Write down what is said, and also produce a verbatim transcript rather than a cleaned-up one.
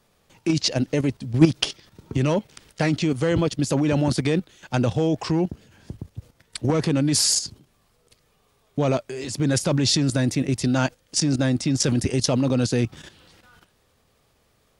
each and every week, you know. Thank you very much, Mister William, once again, and the whole crew working on this. Well, uh, it's been established since nineteen eighty-nine, since nineteen seventy-eight, so I'm not going to say